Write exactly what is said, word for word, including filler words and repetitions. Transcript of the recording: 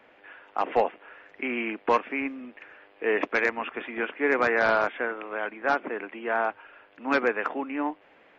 a Foz. Y por fin eh, esperemos que, si Dios quiere, vaya a ser realidad el día nueve de junio